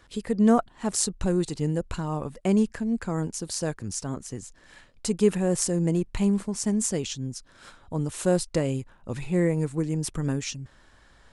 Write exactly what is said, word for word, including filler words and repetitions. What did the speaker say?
He could not have supposed it in the power of any concurrence of circumstances to give her so many painful sensations on the first day of hearing of William's promotion.